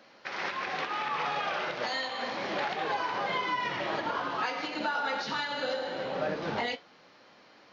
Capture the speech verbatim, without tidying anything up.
And I think about my childhood, and I